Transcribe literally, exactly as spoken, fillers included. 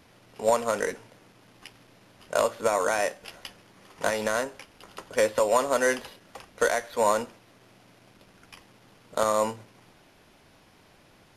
one hundred. That looks about right. ninety-nine? Okay, so one hundred for x one. Um,